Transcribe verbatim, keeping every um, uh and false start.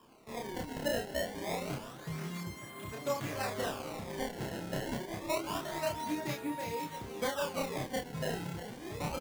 Don't be like that. I'm going to let you make you made.